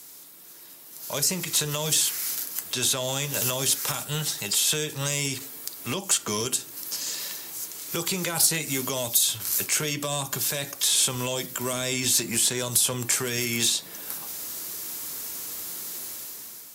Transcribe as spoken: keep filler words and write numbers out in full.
I think it's a nice design, a nice pattern. It certainly looks good. Looking at it, you've got a tree bark effect, some light greys that you see on some trees.